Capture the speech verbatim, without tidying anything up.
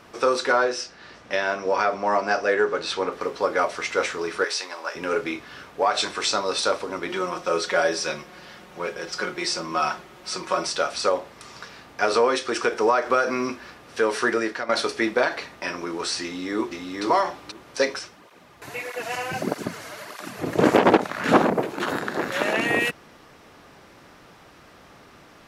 with those guys, and we'll have more on that later, but just want to put a plug out for Stress Relief Racing and let you know to be watching for some of the stuff we're going to be doing with those guys, and it's going to be some uh, some fun stuff. So as always, please click the like button, feel free to leave comments with feedback, and we will see you, see you tomorrow. Thanks.